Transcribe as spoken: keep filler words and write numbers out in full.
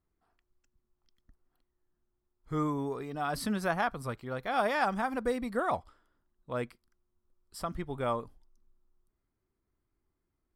Who, you know, as soon as that happens, like, you're like, oh, yeah, I'm having a baby girl. Like, some people go,